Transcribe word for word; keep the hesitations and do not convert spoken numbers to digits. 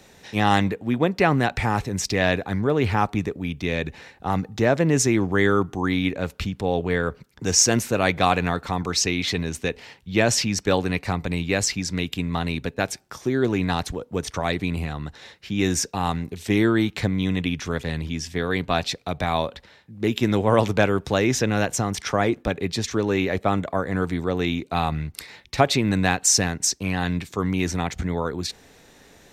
And we went down that path instead. I'm really happy that we did. Um, Devin is a rare breed of people where the sense that I got in our conversation is that, yes, he's building a company. Yes, he's making money, but that's clearly not what, what's driving him. He is um, very community driven. He's very much about making the world a better place. I know that sounds trite, but it just really, I found our interview really um, touching in that sense. And for me as an entrepreneur, it was